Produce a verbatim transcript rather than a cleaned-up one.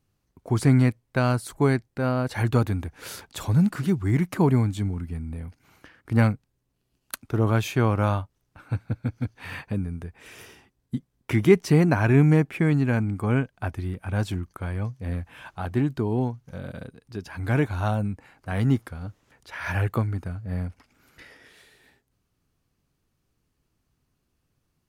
고생했다, 수고했다, 잘 도와준다. 저는 그게 왜 이렇게 어려운지 모르겠네요. 그냥 들어가 쉬어라 했는데 이, 그게 제 나름의 표현이라는 걸 아들이 알아줄까요? 예, 아들도 에, 이제 장가를 간 나이니까 잘 알 겁니다. 예.